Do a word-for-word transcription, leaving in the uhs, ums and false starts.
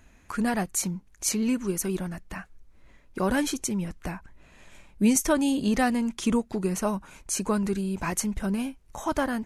그날 아침 진리부에서 일어났다. 열한 시쯤이었다. 윈스턴이 일하는 기록국에서 직원들이 맞은편에 커다란